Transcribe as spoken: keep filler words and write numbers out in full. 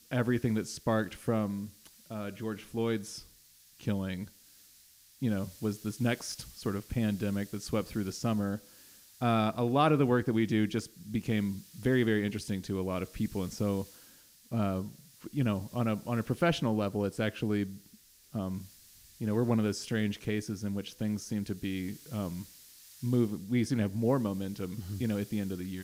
everything that sparked from uh, George Floyd's killing, you know, was this next sort of pandemic that swept through the summer. Uh, a lot of the work that we do just became very, very interesting to a lot of people. And so, uh, you know, on a on a professional level, it's actually, um, you know, we're one of those strange cases in which things seem to be um, move. We seem to have more momentum, mm-hmm. you know, at the end of the year.